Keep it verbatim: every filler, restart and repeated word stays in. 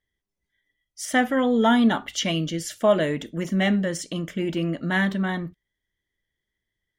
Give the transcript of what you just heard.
Several line-up changes followed, with members including Madman